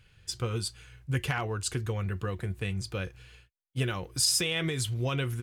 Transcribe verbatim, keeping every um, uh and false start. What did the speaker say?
I suppose the cowards could go under broken things, but you know, Sam is one of